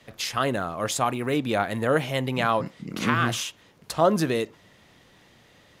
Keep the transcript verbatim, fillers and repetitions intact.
China or Saudi Arabia, and they're handing out mm-hmm. cash, tons of it.